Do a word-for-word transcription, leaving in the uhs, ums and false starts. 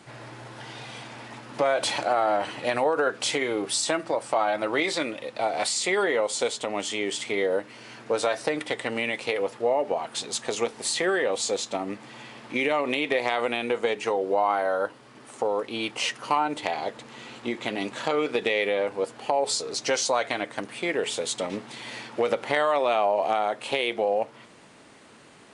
But uh, in order to simplify, and the reason uh, a serial system was used here was, I think, to communicate with wall boxes, because with the serial system you don't need to have an individual wire for each contact. You can encode the data with pulses, just like in a computer system, with a parallel uh, cable